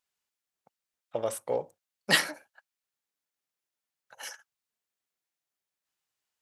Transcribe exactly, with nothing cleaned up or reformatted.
タバスコ。